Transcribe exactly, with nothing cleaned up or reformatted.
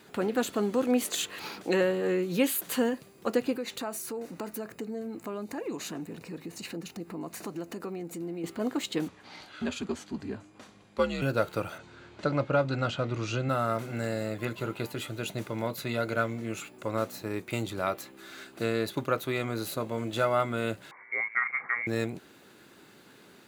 Ponieważ pan burmistrz jest od jakiegoś czasu bardzo aktywnym wolontariuszem Wielkiej Orkiestry Świątecznej Pomocy, to dlatego między innymi jest pan gościem naszego studia. Pani redaktor, tak naprawdę nasza drużyna Wielkiej Orkiestry Świątecznej Pomocy, ja gram już ponad pięć lat. Współpracujemy ze sobą, działamy.